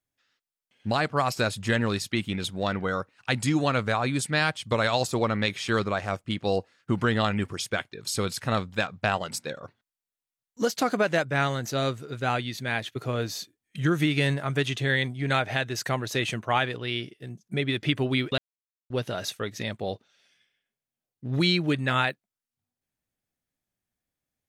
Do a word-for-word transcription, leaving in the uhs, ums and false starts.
My process, generally speaking, is one where I do want a values match, but I also want to make sure that I have people who bring on a new perspective. So it's kind of that balance there. Let's talk about that balance of a values match, because you're vegan, I'm vegetarian. You and I have had this conversation privately, and maybe the people we let with us, for example, we would not